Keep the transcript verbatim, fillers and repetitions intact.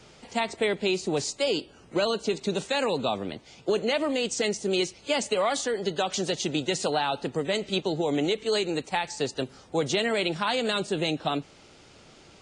taxpayer pays to a state relative to the federal government. What never made sense to me is, yes, there are certain deductions that should be disallowed to prevent people who are manipulating the tax system, who are generating high amounts of income.